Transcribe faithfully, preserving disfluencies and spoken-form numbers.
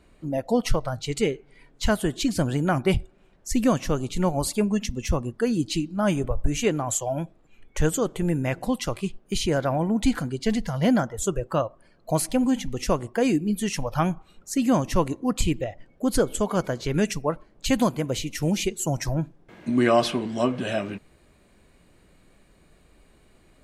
매골 초단 제제 차수 직성이 난데 시경 초기 진호공 스캠군주부 초기 거이지 나유바 비슈에 나송 저조 팀이 매골 초기 이시아랑 루티 관계 전지 당래나데 소백업 공스캠군주부 초기 거이 민주주보당 시경 초기 우티베 구접 초가다 제매주고 제동된바시 중시 송중 We also would love to have it